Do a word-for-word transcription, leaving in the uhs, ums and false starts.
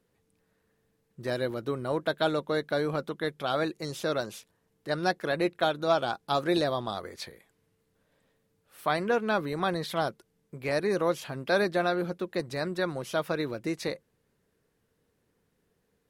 જ્યારે વધુ નવ ટકા લોકોએ કહ્યું હતું કે ટ્રાવેલ ઇન્સ્યોરન્સ તેમના ક્રેડિટ કાર્ડ દ્વારા આવરી લેવામાં આવે છે. ફાઇન્ડરના વીમા નિષ્ણાત ગેરી રોઝ હન્ટરે જણાવ્યું હતું કે જેમ જેમ મુસાફરી વધી છે